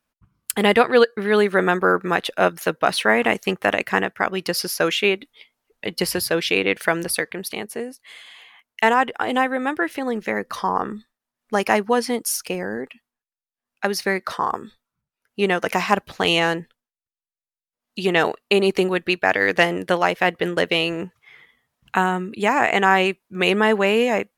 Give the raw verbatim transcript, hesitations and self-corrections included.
and I don't really really remember much of the bus ride. I think that I kind of probably disassociated disassociated from the circumstances. And I and I remember feeling very calm. Like, I wasn't scared. I was very calm. You know, like I had a plan. You know, anything would be better than the life I'd been living. Um, yeah, and I made my way. I